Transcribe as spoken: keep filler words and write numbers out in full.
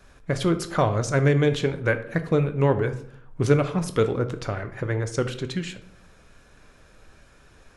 As to its cause, I may mention that Eklund Norbith was in a hospital at the time having a substitution.